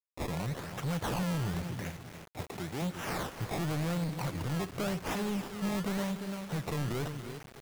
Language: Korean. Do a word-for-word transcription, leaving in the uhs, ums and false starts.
정말 다양한 모습인데 그리고 어떻게 보면 아 이런 것도 할지 해야 되나 할 정도의